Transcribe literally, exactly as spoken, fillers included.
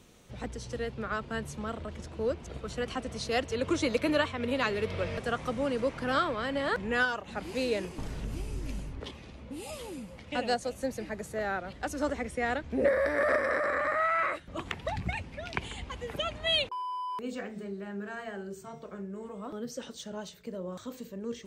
وحتى اشتريت معاه بانس مرة كتكوت، واشتريت حتى تيشيرت اللي كل شيء اللي كنا رايحة من هنا على ريد بول. ترقبوني بكرة وأنا نار حرفيا. هذا صوت سمسم حق السيارة. أسمع صوتي حق السيارة. نيجي عند المراية اللي ساطع نورها، نفسي أحط شراشف كذا وأخفف النور شوي.